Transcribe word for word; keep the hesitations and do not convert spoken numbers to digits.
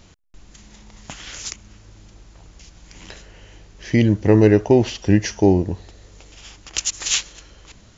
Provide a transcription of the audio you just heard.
фильм про моряков с крючковым